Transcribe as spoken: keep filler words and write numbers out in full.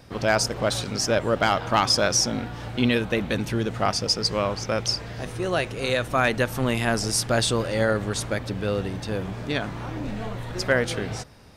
To ask the questions that were about process, and you knew that they'd been through the process as well. So that's. I feel like A F I definitely has a special air of respectability too. Yeah, it's very true.